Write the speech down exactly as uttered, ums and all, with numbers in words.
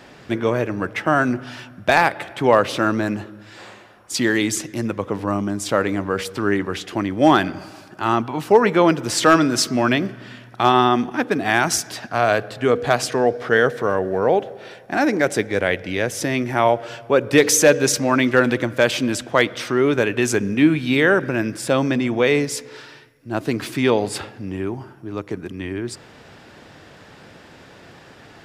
Then go ahead and return back to our sermon series in the book of Romans, starting in verse three, verse twenty-one. Um, but before we go into the sermon this morning, um, I've been asked uh, to do a pastoral prayer for our world, and I think that's a good idea, seeing how what Dick said this morning during the confession is quite true, that it is a new year, but in so many ways, nothing feels new. We look at the news.